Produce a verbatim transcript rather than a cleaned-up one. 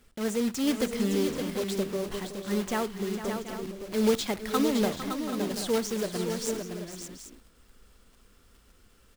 It was indeed the canoe in which the rope had undoubtedly dealt and which had come alone from the sources of the Mersey.